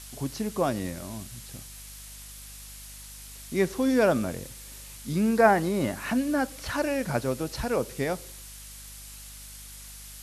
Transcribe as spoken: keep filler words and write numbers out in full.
고칠 거 아니에요. 그렇죠? 이게 소유란 말이에요. 인간이 한낱 차를 가져도 차를 어떻게 해요?